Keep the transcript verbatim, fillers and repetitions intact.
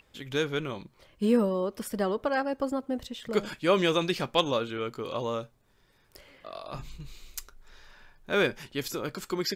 Kde je Venom? Jo, to se dalo právě poznat, mi přišlo. Jako, jo, měl tam ty chapadla, že jo, jako, ale... A... Nevím, je v tom, jako v komikse